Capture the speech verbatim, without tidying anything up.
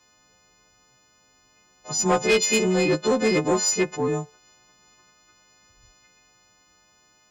Посмотреть фильм на ютубе «Любовь вслепую».